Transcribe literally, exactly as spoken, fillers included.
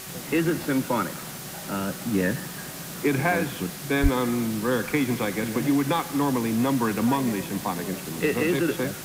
Is it symphonic? Uh, yes. It has been on rare occasions, I guess, but you would not normally number it among the symphonic instruments. Is, is, it,